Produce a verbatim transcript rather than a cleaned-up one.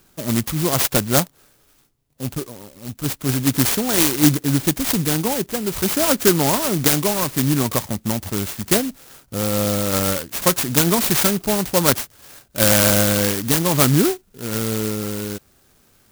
on est toujours à ce stade-là. On peut, on peut se poser des questions, et, et, et le fait est que Guingamp est plein de fraîcheur actuellement. Hein. Guingamp a fait nul encore contre Nantes ce week-end. Euh, je crois que Guingamp c'est cinq points en trois matchs. Euh, Guingamp va mieux. Euh,